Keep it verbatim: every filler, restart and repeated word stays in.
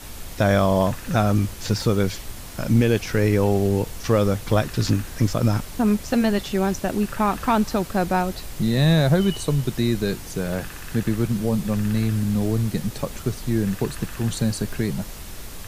They are um, for sort of uh, military or for other collectors and things like that. Some some military ones that we can't can't talk about. Yeah, how would somebody that uh, maybe wouldn't want their name known get in touch with you, and what's the process of creating a